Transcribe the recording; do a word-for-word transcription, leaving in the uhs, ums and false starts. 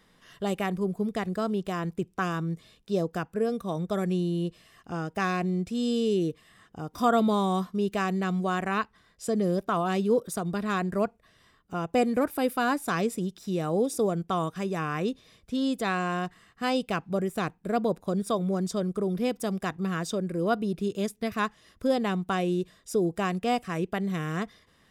รายการภูมิคุ้มกันก็มีการติดตามเกี่ยวกับเรื่องของกรณีการที่ครม.มีการนำวาระเสนอต่ออายุสัมปทานรถเป็นรถไฟฟ้าสายสีเขียวส่วนต่อขยายที่จะให้กับบริษัทระบบขนส่งมวลชนกรุงเทพจำกัดมหาชนหรือว่า บี ที เอส นะคะเพื่อนำไปสู่การแก้ไขปัญหา